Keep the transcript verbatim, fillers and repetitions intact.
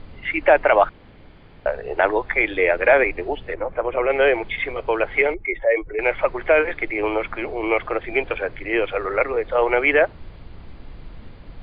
necesita trabajar en algo que le agrade y le guste, ¿no? Estamos hablando de muchísima población que está en plenas facultades, que tiene unos, unos conocimientos adquiridos a lo largo de toda una vida